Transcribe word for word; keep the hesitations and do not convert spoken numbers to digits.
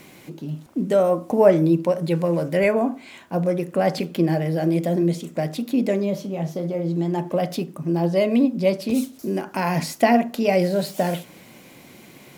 Do kôlni, kde bolo drevo a boli klačiky narezané. Tam sme si klačiky doniesli a sedeli sme na klačíkoch na zemi, deti. No a starky aj zo starky.